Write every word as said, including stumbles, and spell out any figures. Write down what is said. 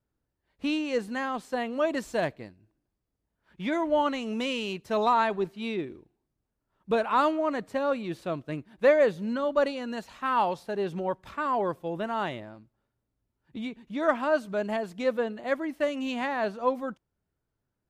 He is now saying, wait a second. You're wanting me to lie with you. But I want to tell you something. There is nobody in this house that is more powerful than I am. You, your husband has given everything he has over.